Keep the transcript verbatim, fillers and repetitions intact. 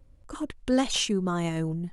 God bless you, my own.